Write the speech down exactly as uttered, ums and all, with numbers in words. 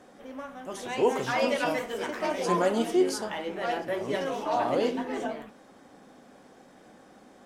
Oh, c'est beau comme ça. C'est magnifique ça. Ah oui.